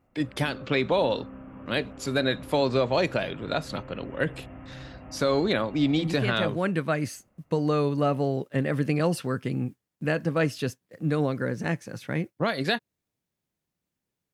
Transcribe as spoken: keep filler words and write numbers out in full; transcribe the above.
it can't play ball, right? So then it falls off iCloud. Well, that's not going to work. So, you know, you need you to can't have... have one device below level and everything else working. That device just no longer has access, right? Right, exactly.